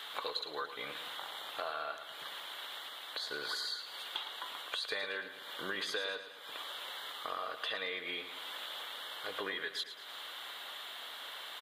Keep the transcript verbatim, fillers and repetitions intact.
close to working. Uh, this is standard reset, uh, ten eighty. I believe it's